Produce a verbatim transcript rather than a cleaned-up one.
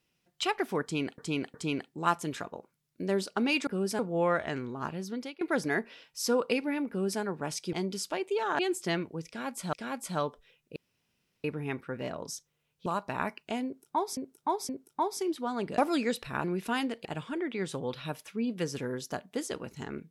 Chapter fourteen, Lot's in trouble. There's a major goes on war and Lot has been taken prisoner, so Abraham goes on a rescue, and despite the odds against him, with God's help, God's help, Abraham prevails. He fought back, and all, all, all seems well and good. Several years pass, and we find that at one hundred years old, have three visitors that visit with him.